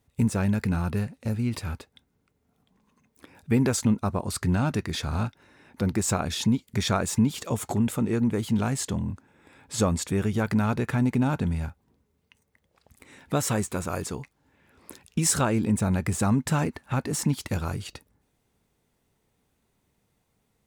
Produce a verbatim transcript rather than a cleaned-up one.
in seiner Gnade erwählt hat. Wenn das nun aber aus Gnade geschah, dann geschah es, geschah es nicht aufgrund von irgendwelchen Leistungen, sonst wäre ja Gnade keine Gnade mehr. Was heißt das also? Israel in seiner Gesamtheit hat es nicht erreicht.